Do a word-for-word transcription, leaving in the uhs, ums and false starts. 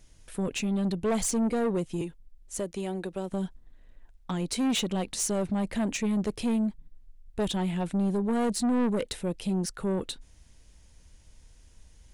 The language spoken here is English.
"Fortune and a blessing go with you," said the younger brother. "I too should like to serve my country and the king, but I have neither words nor wit for a king's court."